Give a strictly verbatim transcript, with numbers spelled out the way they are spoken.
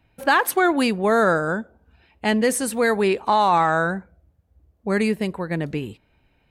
If that's where we were, and this is where we are, where do you think we're going to be?